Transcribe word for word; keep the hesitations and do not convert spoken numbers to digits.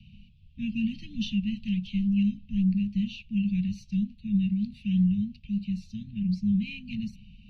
مقالات مشابه در کنیا، بنگلادش، بلغارستان، کامرون، فنلاند، پاکستان و روزنامه انگلیس